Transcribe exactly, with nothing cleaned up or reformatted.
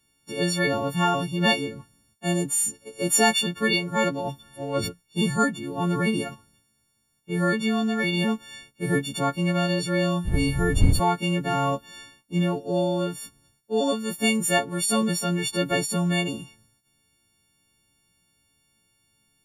Israel of how he met you. And it's it's actually pretty incredible. Was he heard you on the radio. He heard you on the radio. He heard you talking about Israel. He heard you talking about, you know, all of all of the things that were so misunderstood by so many.